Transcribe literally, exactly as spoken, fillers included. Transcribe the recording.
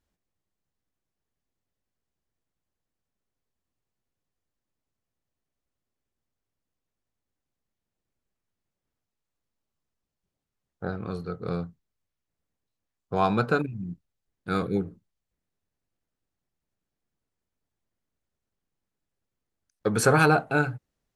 فاهم قصدك، اه. هو عامة. اه، قول. بصراحة لأ.